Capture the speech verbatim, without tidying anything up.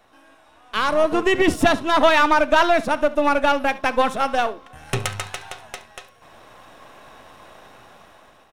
আরো যদি বিশ্বাস না হয় আমার গালের সাথে তোমার গালটা একটা ঘষা দাও।